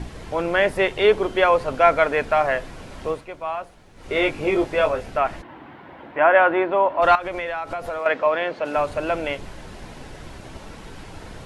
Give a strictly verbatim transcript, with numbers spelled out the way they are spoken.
उनमें से एक रुपया वो सदका कर देता है तो उसके पास एक ही रुपया बचता है। प्यारे अजीज़ों, और आगे मेरे आका सरवर कौनैन सल्लल्लाहु अलैहि वसल्लम ने